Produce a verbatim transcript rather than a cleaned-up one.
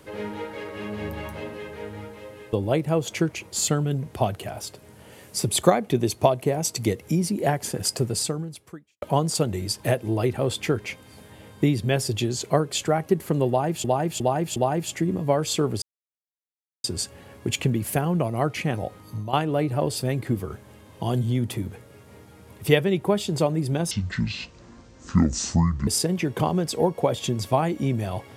The Lighthouse Church Sermon Podcast. Subscribe to this podcast to get easy access to the sermons preached on Sundays at Lighthouse Church. These messages are extracted from the live, live, live, live stream of our services, which can be found on our channel, My Lighthouse Vancouver, on YouTube. If you have any questions on these messages, feel free to send your comments or questions via email